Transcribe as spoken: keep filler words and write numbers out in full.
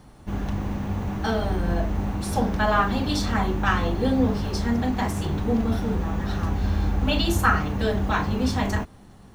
เอ่อส่งตารางให้พี่ชัยไปเรื่องโลเคชั่นตั้งแต่สี่ทุ่มเมื่อคืนแล้วนะคะไม่ได้สายเกินกว่าที่พี่ชัยจะ